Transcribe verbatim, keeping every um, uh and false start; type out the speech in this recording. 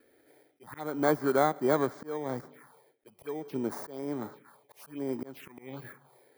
You haven't measured up. You ever feel like the guilt and the shame of sinning against the Lord?